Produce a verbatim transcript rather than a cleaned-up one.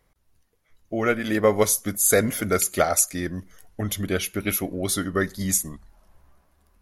Oder die Leberwurst mit Senf in das Glas geben und mit der Spirituose übergießen.